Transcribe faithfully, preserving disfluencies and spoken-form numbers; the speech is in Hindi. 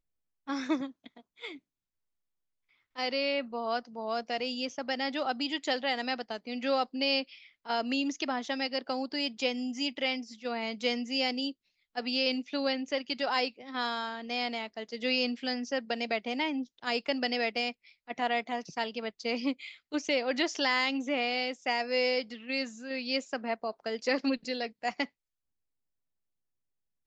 अरे बहुत बहुत, अरे ये सब है ना जो अभी जो चल रहा है ना, मैं बताती हूँ जो अपने मीम्स की भाषा में अगर कहूँ तो ये जेंजी ट्रेंड्स जो हैं, जेंजी यानी अब ये इन्फ्लुएंसर के जो आई, हाँ नया नया कल्चर, जो ये इन्फ्लुएंसर बने बैठे हैं ना, आइकन बने बैठे हैं अठारह अठारह साल के बच्चे उसे, और जो स्लैंग्स है सैवेज रिज, ये सब है पॉप कल्चर मुझे लगता है।